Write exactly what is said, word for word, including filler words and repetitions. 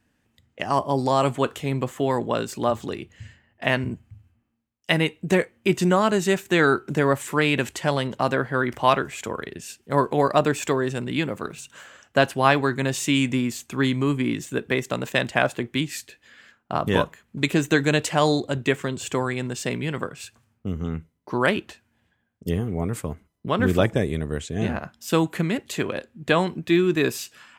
a, a lot of what came before was lovely. And and it there it's not as if they're they're afraid of telling other Harry Potter stories or, or other stories in the universe. That's why we're going to see these three movies that based on the Fantastic Beast uh, yeah. book, because they're going to tell a different story in the same universe. Mm-hmm. Great. Yeah, wonderful. Wonderful. We like that universe, yeah. Yeah. So commit to it. Don't do this